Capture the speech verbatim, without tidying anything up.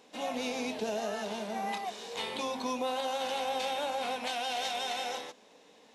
Bonita, Tucumán.